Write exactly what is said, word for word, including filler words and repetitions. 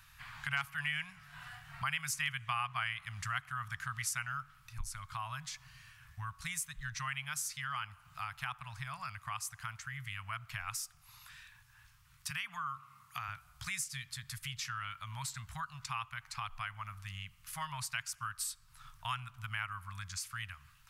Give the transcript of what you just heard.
Good afternoon. My name is David Bobb. I am director of the Kirby Center at Hillsdale College. We're pleased that you're joining us here on uh, Capitol Hill and across the country via webcast. Today we're uh, pleased to, to, to feature a, a most important topic taught by one of the foremost experts on the matter of religious freedom.